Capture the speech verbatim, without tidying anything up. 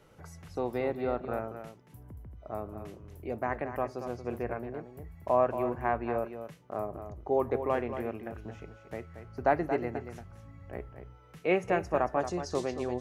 so where your uh, um, your backend processes will be running in, or you have your uh, code deployed into your Linux machine, right? So that is the Linux, right? A stands for Apache. So when you